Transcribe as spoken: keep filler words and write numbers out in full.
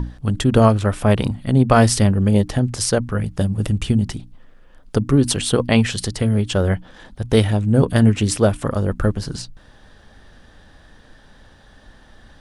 When two dogs are fighting, any bystander may attempt to separate them with impunity. The brutes are so anxious to tear each other that they have no energies left for other purposes.